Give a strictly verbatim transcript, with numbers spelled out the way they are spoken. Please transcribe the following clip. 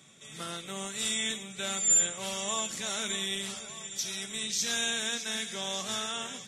من و این دم آخری چی میشه نگاهم